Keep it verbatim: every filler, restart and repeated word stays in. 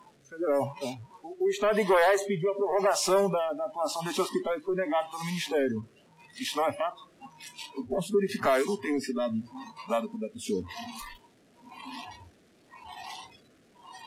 Federal. O Estado de Goiás pediu a prorrogação da, da atuação desse hospital e foi negado pelo Ministério. Isso não é fato? Eu posso verificar, eu não tenho esse dado, dado para o senhor.